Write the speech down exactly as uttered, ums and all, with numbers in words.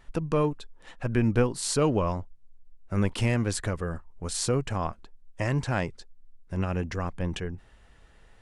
The boat had been built so well, and the canvas cover was so taut and tight that not a drop entered.